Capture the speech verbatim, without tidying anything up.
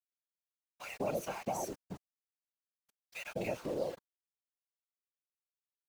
Voy a guardar eso. Espero que